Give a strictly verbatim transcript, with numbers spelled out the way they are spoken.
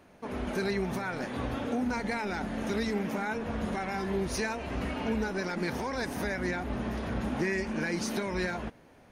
Triunfal, una gala triunfal para anunciar una de las mejores ferias de la historia